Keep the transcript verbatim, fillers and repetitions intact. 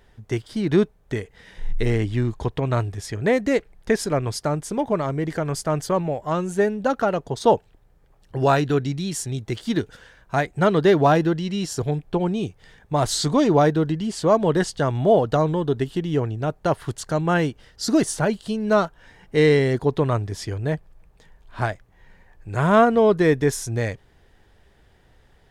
できるって、えー、いうことなんですよね。で、テスラのスタンスもこのアメリカのスタンスはもう安全だからこそワイドリリースにできる。はい、なのでワイドリリース本当にまあすごいワイドリリースはもうレスちゃんもダウンロードできるようになったふつかまえ、すごい最近な、えー、ことなんですよね。はい。なのでですね、